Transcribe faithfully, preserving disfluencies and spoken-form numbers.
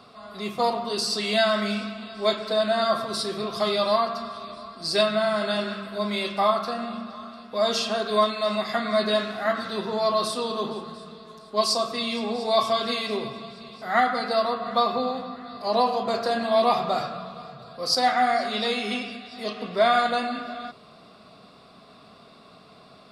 لفرض الصيام والتنافس في الخيرات زمانا وميقاتا، وأشهد أن محمدًا عبده ورسوله وصفيه وخليله، عبد ربه رغبة ورهبة وسعى إليه إقبالا